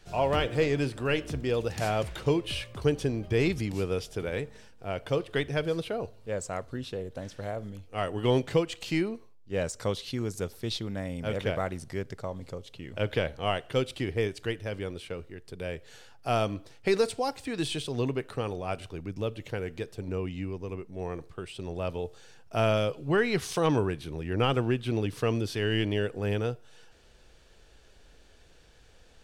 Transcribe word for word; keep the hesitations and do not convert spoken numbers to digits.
All right. Hey, it is great to be able to have Coach Quinton Davey with us today. Uh, Coach, great to have you on the show. Yes, I appreciate it. Thanks for having me. All right. We're going Coach Q. Yes, Coach Q is the official name. Okay. Everybody's good to call me Coach Q. Okay. All right. Coach Q. Hey, it's great to have you on the show here today. Um, hey, let's walk through this just a little bit chronologically. We'd love to kind of get to know you a little bit more on a personal level. Uh, where are you from originally? You're not originally from this area near Atlanta.